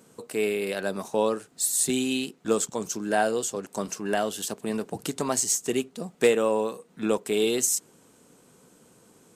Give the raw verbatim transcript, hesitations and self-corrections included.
que a lo mejor sí los consulados o el consulado se está poniendo un poquito más estricto, pero lo que es